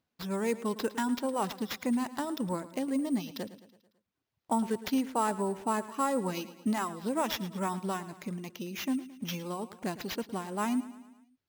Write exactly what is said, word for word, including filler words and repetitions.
were able to enter Lashtishkina and were eliminated. On the T five oh five highway, now the Russian ground line of communication, G-Log, that is supply line,